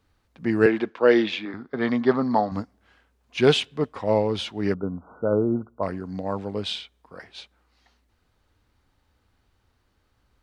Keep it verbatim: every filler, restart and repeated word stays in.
to be ready to praise you at any given moment, just because we have been saved by your marvelous grace.